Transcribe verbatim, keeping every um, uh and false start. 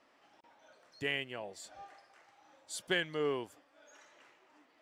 Daniels. Spin move.